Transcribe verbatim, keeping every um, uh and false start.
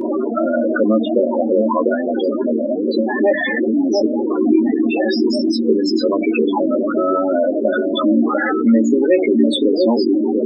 Comment tu vas prendre le travail? C'est vraiment quelque chose qu'on va faire partout. Mais c'est vrai que bien sûr, la science,